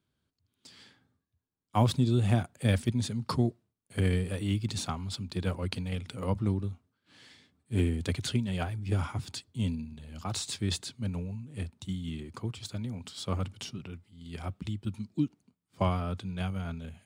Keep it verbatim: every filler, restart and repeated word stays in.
Afsnittet her af Fitness M K øh, er ikke det samme som det, der originalt er uploadet. Øh, da Katrine og jeg, vi har haft en øh, retstvist med nogle af de øh, coaches, der er nævnt, så har det betydet, at vi har blibet dem ud fra den nærværende